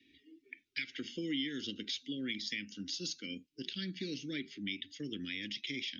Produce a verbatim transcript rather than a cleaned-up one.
After four years of exploring San Francisco, the time feels right for me to further my education.